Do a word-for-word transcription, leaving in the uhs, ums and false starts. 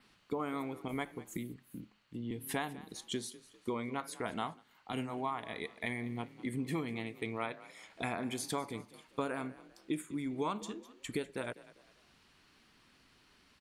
going on with my MacBook. The, the fan is just going nuts right now. I don't know why, I, I'm not even doing anything right, uh, I'm just talking. But um, if we wanted to get that